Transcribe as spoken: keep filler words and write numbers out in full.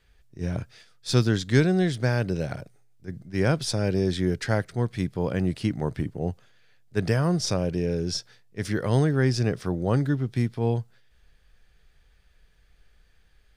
Yeah. So there's good and there's bad to that. The, the upside is you attract more people and you keep more people. The downside is if you're only raising it for one group of people,